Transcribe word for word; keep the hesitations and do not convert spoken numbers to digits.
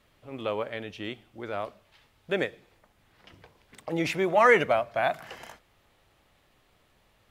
and lower energy without limit. And you should be worried about that